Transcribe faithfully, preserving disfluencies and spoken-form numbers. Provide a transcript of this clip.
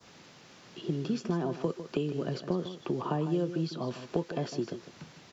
in this line of work they were exposed to higher risks of work accidents